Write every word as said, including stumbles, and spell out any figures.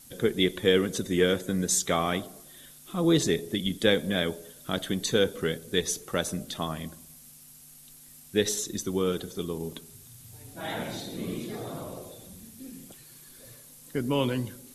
interpret the appearance of the earth and the sky? How is it that you don't know how to interpret this present time? This is the word of the Lord. Thanks be to God. Good morning.